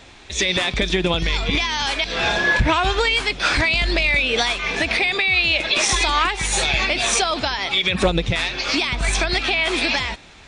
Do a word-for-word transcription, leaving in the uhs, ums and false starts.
Saying that because you're the one making it? No, no. Probably the cranberry, like the cranberry sauce. It's so good. Even from the can? Yes, from the can's the best.